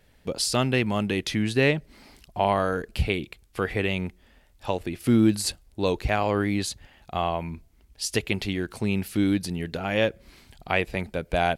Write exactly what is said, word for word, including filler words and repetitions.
But Sunday, Monday, Tuesday are cake for hitting healthy foods, low calories, um, sticking to your clean foods in your diet. I think that that